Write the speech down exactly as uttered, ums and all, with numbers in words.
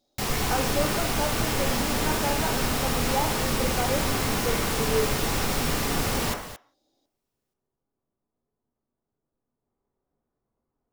Al seu costat s'estendí una casa unifamiliar entre parets desiguals.